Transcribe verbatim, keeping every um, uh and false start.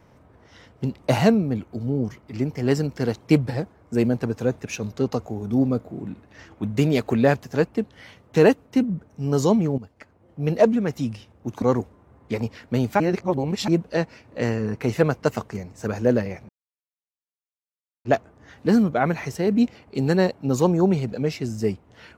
من اهم الامور اللي انت لازم ترتبها زي ما انت بترتب شنطتك وهدومك والدنيا كلها بتترتب، ترتب نظام يومك من قبل ما تيجي وتكرره. يعني ما ينفعش مش يبقى آه كيفما اتفق يعني سبهلله يعني، لا لازم ابقى عامل حسابي ان انا نظام يومي هيبقى ماشي ازاي،